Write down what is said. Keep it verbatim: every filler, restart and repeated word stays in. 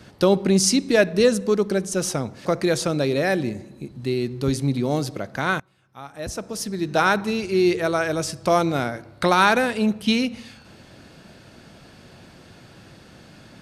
Então, o princípio é a desburocratização. Com a criação da Eireli, de dois mil e onze para cá, essa possibilidade ela, ela se torna clara em que